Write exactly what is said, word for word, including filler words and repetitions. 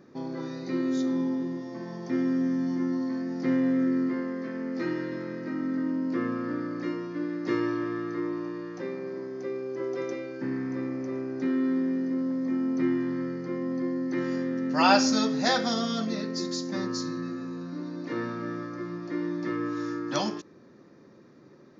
Price of heaven, it's expensive. Don't